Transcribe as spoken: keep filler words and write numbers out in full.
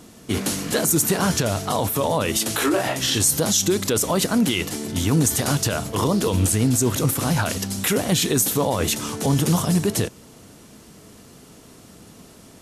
Das ist Theater, auch für euch. Crash ist das Stück, das euch angeht. Junges Theater rund um Sehnsucht und Freiheit. Crash ist für euch. Und noch eine Bitte.